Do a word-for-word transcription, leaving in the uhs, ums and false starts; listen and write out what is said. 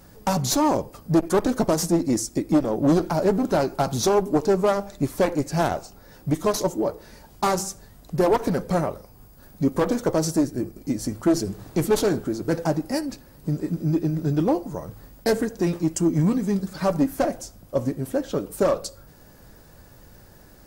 absorb. The protective capacity is, you know, we are able to absorb whatever effect it has because of what? As they're working in parallel, the protective capacity is, is increasing, inflation is increasing, but at the end, in, in, in, in the long run, everything, it will, you won't even have the effect of the inflation felt.